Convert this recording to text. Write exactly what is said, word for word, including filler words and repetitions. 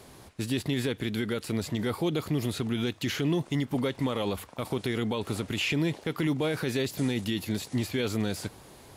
Здесь нельзя передвигаться на снегоходах, нужно соблюдать тишину и не пугать моралов. Охота и рыбалка запрещены, как и любая хозяйственная деятельность, не связанная с